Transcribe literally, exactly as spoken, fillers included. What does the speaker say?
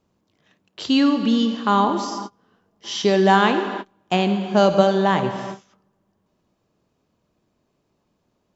Q B House, Shirley, and Herbalife.